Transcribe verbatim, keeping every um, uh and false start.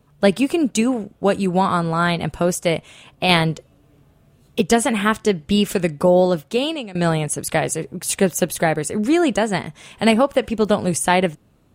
Like, you can do what you want online and post it, and it doesn't have to be for the goal of gaining a million subscribers. Subscribers. It really doesn't. And I hope that people don't lose sight of